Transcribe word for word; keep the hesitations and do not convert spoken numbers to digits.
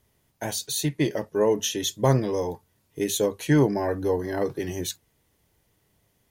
As Sippy approached his bungalow, he saw Kumar going out in his car.